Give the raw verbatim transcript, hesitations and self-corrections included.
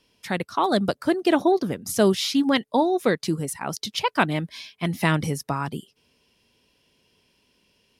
tried to call him, but couldn't get a hold of him. So she went over to his house to check on him and found his body.